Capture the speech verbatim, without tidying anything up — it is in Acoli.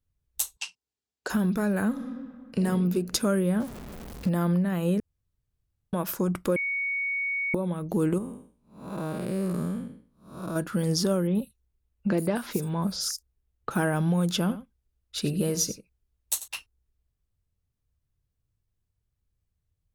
Kampala, nam Victoria, nam Nile, ma pud po boma Gulu, Rwenzori, Gaddafi Mosque, Karamoja, Kigezi.